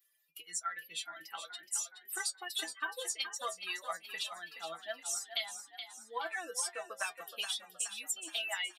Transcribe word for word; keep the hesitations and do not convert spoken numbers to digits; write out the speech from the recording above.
is artificial intelligence. First question, how does Intel view artificial intelligence, and what are the scope of applications using A I